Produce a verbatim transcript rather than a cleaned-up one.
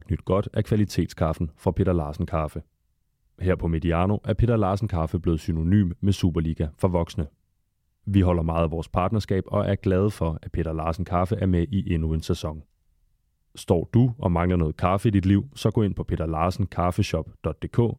Nyt godt af kvalitetskaffen fra Peter Larsen Kaffe. Her på Mediano er Peter Larsen Kaffe blevet synonym med Superliga for voksne. Vi holder meget af vores partnerskab og er glade for, at Peter Larsen Kaffe er med i endnu en sæson. Står du og mangler noget kaffe i dit liv, så gå ind på peter larsen kaffeshop punktum d k